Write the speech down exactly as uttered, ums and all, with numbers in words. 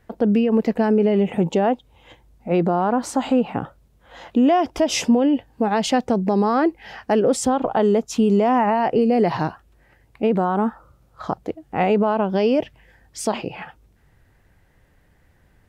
طبية متكاملة للحجاج عبارة صحيحة، لا تشمل معاشاة الضمان الأسر التي لا عائلة لها، عبارة خاطئة، عبارة غير صحيحة.